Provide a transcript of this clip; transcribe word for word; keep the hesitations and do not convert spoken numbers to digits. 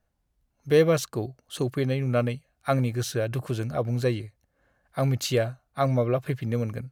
बे बासखौ सौफैनाय नुनानै आंनि गोसोआ दुखुजों आबुं जायो। आं मिथिया आं माब्ला फैफिन्नो मोनगोन।